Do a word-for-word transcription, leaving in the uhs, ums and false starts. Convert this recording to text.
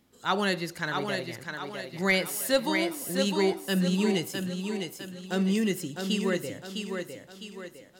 I want to just kind of. I want to just kind of grant civil, grant civil legal immunity. Immunity. Immunity. Immunity. Keyword there. Keyword there. Keyword there.